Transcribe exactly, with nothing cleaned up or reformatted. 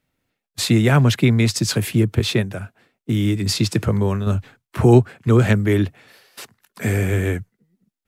siger, jeg har måske mistet tre-fire patienter i de sidste par måneder på noget, han vil øh,